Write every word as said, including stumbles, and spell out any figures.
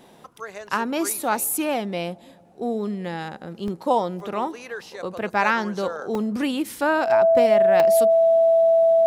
ha messo assieme un uh, incontro, preparando un brief per